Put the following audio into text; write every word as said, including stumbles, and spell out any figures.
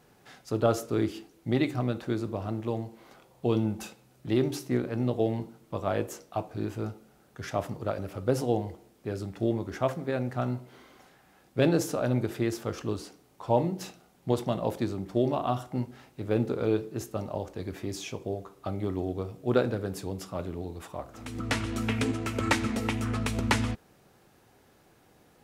sodass durch medikamentöse Behandlung und Lebensstiländerung bereits Abhilfe geschaffen oder eine Verbesserung der Symptome geschaffen werden kann. Wenn es zu einem Gefäßverschluss kommt, muss man auf die Symptome achten. Eventuell ist dann auch der Gefäßchirurg, Angiologe oder Interventionsradiologe gefragt.